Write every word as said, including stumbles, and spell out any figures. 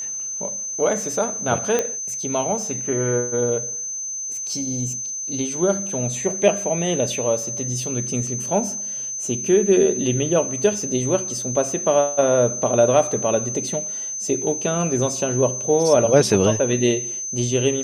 Ouais, ouais, c'est ça. Mais après, ce qui est marrant, c'est que ce qui, ce qui- les joueurs qui ont surperformé là, sur euh, cette édition de Kings League France, c'est que de- les meilleurs buteurs, c'est des joueurs qui sont passés par, euh, par la draft, par la détection. C'est aucun des anciens joueurs pro, alors Ouais, que c'est pourtant, vrai. tu avais des, des Jérémy